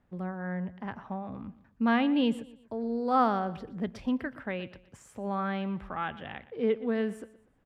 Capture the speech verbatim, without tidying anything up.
learn at home. My niece loved the Tinker Crate slime project. It was